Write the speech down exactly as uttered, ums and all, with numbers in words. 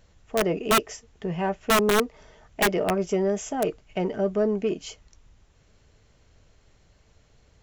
for the eggs to have remained at the original site, an urban beach.